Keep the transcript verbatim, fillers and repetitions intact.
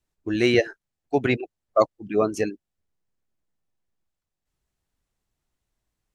كلية، كوبري، ممكن أقرأ كوبري وانزل.